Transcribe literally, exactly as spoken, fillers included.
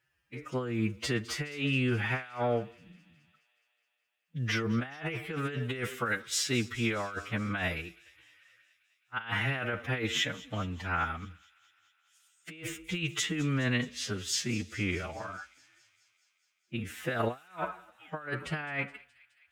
to tell you how dramatic of a difference C P R can make. I had a patient one time, fifty-two minutes of C P R. He fell out, heart attack,